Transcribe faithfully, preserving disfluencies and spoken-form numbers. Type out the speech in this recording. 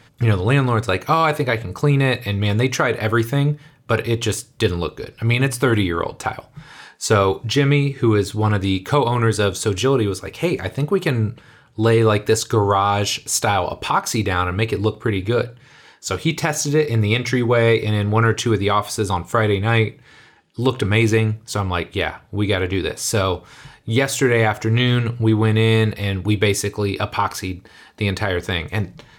You know, the landlord's like, oh, I think I can clean it. And man, they tried everything, but it just didn't look good. I mean, it's thirty-year-old tile. So Jimmy, who is one of the co-owners of Sogility, was like, hey, I think we can lay like this garage style epoxy down and make it look pretty good. So he tested it in the entryway and in one or two of the offices on Friday night. Looked amazing. So I'm like, yeah, we got to do this. So yesterday afternoon, we went in and we basically epoxied the entire thing. And